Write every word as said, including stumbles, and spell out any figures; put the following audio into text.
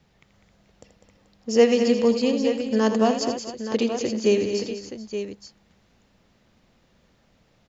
заведи будильник на двадцать тридцать девять